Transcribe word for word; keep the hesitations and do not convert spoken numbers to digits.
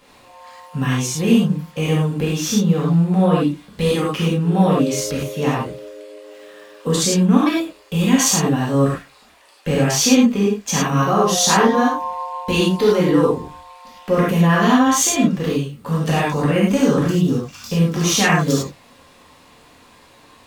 Mais ben, era un peixiño moi, pero que moi especial. O seu nome era Salvador, pero a xente chamábao Salva Peito de Lobo, porque nadaba sempre contra a corrente do río, empuxando